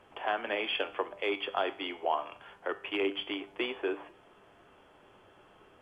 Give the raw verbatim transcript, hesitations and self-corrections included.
contamination from H I V one. Her PhD thesis